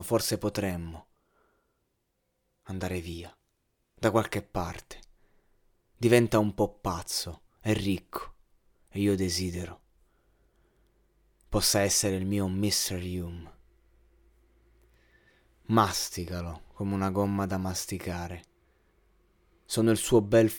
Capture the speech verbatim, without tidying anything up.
forse potremmo andare via, da qualche parte. Diventa un po' pazzo e ricco, e io desidero possa essere il mio Mysterium. Masticalo come una gomma da masticare. Sono il suo bel